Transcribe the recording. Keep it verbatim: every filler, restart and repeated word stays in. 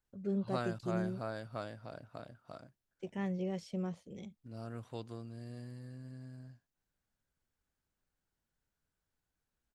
文化はい的にっはいはいはいはいはいはて感じがしますね。い。なるほどね。